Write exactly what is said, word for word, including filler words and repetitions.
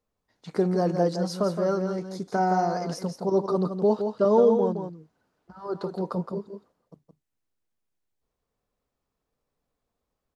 de criminalidade nas favelas, né? Que tá. Eles estão colocando portão, mano. Não, eu tô colocando portão.